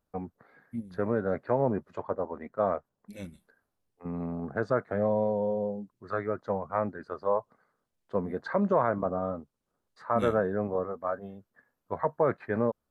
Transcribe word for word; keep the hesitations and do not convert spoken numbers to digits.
좀 음, 재무에 대한 경험이 부족하다 보니까 네네. 음, 회사 경영 의사결정을 하는 데 있어서 좀 이게 음, 참조할 만한 네. 사례나 이런 거를 많이 그 확보할 기회는